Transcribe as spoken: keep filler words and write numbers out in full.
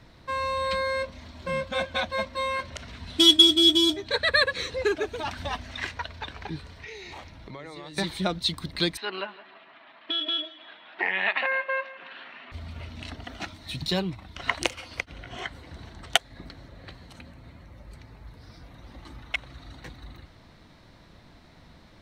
Bon, allez, on va faire un petit coup de klaxon là. Tu te calmes?